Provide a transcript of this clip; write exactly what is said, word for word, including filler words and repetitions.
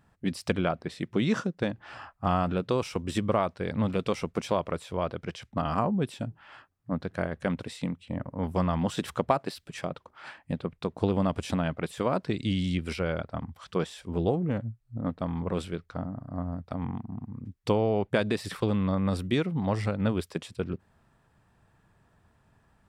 відстрілятись і поїхати, а для того, щоб зібрати, ну, для того, щоб почала працювати причепна гаубиця, ну, така як ем тридцять сім, вона мусить вкопатись спочатку. І тобто, коли вона починає працювати, і її вже там хтось виловлює, ну, там розвідка, там, то п'ять-десять хвилин на, на збір може не вистачити для